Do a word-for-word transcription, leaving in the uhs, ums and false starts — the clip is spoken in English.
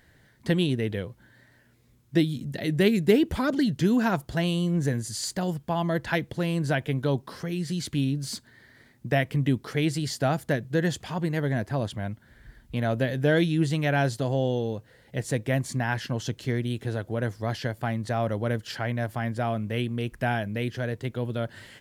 To me, they do. They, they, they probably do have planes and stealth bomber type planes that can go crazy speeds, that can do crazy stuff that they're just probably never going to tell us, man. You know, they're, they're using it as the whole, it's against national security because, like, what if Russia finds out, or what if China finds out and they make that and they try to take over the...